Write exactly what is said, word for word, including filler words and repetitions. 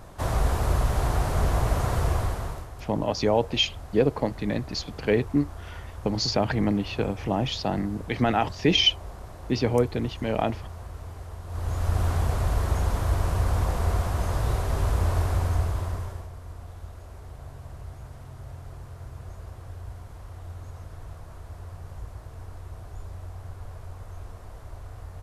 Von asiatisch, jeder Kontinent ist vertreten. Da muss es auch immer nicht äh, Fleisch sein. Ich meine, auch Fisch ist ja heute nicht mehr einfach.